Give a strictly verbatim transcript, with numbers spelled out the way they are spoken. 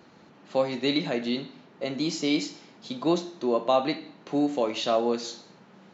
for his daily hygiene and these days he goes to a public pool for his showers